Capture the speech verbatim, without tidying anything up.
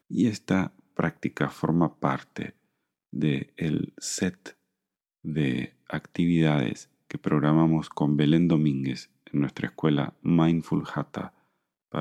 y esta práctica forma parte del set de actividades que programamos con Belén Domínguez en nuestra escuela Mindful Hatha